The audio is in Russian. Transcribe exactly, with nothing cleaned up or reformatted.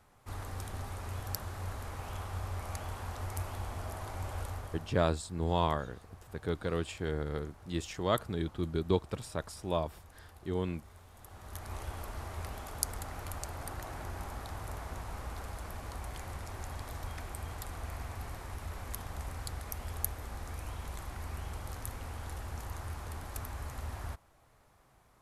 Jazz Noir. Это такой, короче, есть чувак на ютубе, доктор Сакслав, и он...